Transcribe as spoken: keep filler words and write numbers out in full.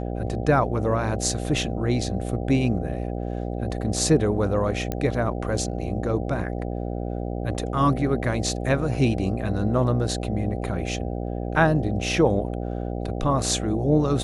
and to doubt whether I had sufficient reason for being there, and to consider whether I should get out presently and go back, and to argue against ever heeding an anonymous communication, and, in short, to pass through all those